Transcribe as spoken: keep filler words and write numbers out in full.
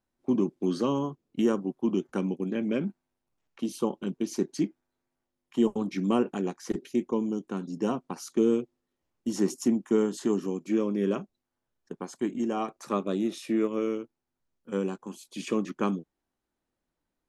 beaucoup d'opposants, il y a beaucoup de Camerounais même qui sont un peu sceptiques, qui ont du mal à l'accepter comme candidat parce qu'ils estiment que si aujourd'hui on est là, c'est parce qu'il a travaillé sur euh, euh, la constitution du Cameroun.